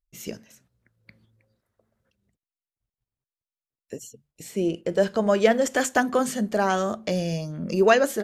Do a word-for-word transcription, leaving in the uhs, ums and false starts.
decisiones. Es- Sí, entonces como ya no estás tan concentrado en, igual vas a